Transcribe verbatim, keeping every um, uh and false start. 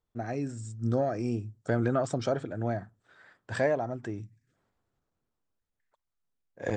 انا عايز نوع ايه، فاهم؟ لان انا اصلا مش عارف الانواع. تخيل عملت ايه.